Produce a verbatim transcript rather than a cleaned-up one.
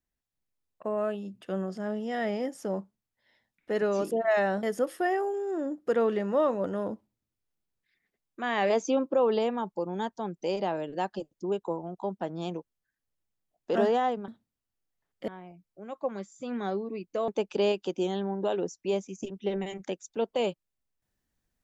Ay, yo no sabía eso. Pero, o Sí. sea, ¿eso fue un problemón o no? Ma, había sido un problema por una tontera, ¿verdad? Que tuve con un compañero. Pero de ahí, ma, mae, uno como es inmaduro y todo, te cree que tiene el mundo a los pies y simplemente exploté.